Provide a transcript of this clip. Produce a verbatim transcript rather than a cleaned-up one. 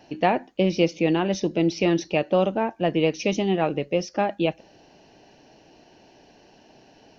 finalitat és gestionar les subvencions que atorga la Direcció General de Pesca i Afers Marins.